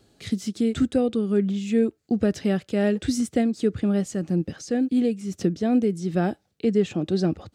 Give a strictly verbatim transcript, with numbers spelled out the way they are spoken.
critiquer tout ordre religieux ou patriarcal, tout système qui opprimerait certaines personnes, il existe bien des divas et des chanteuses importantes.